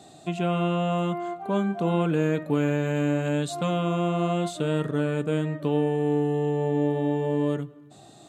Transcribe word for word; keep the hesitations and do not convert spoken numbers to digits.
Quanto le cuesta ser redentor.